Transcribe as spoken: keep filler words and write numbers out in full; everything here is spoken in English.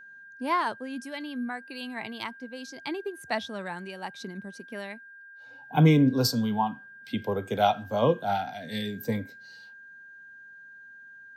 Yeah. Will you do any marketing or any activation, anything special around the election in particular? I mean, listen, we want people to get out and vote. Uh, I think